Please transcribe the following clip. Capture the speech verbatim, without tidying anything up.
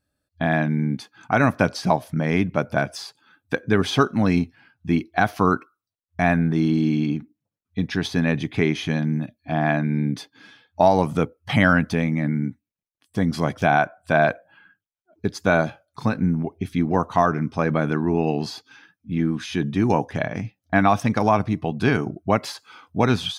And I don't know if that's self-made, but that's th- there was certainly the effort and the interest in education and all of the parenting and things like that, that it's the Clinton, if you work hard and play by the rules, you should do okay. And I think a lot of people do. What's what is